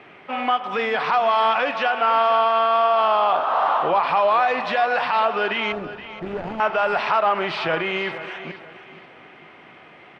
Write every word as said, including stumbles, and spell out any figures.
مقضي حوائجنا وحوائج الحاضرين في هذا الحرم الشريف.